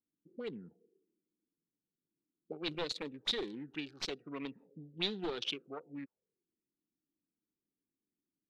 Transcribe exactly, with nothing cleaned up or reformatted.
When? Well, in verse twenty-two, Jesus said to the woman, "You worship what you